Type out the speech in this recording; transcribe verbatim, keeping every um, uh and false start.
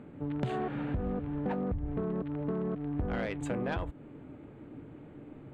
Alright, so now